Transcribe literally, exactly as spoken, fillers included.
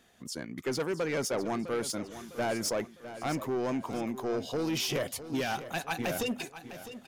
in, because everybody has that one person that is like, I'm cool, I'm cool, I'm cool. Holy shit. Yeah, I, I, yeah. I think I think